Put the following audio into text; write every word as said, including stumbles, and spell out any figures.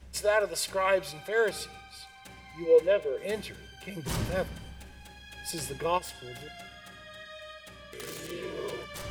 It's that of the scribes and Pharisees. You will never enter the kingdom of heaven. This is the gospel of